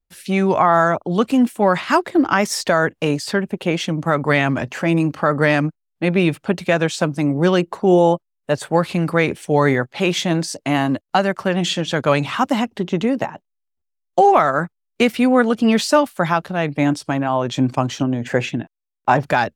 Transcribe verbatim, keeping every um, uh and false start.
if you are looking for, how can I start a certification program, a training program? Maybe you've put together something really cool that's working great for your patients, and other clinicians are going, how the heck did you do that? Or if you were looking yourself for, how can I advance my knowledge in functional nutrition? I've got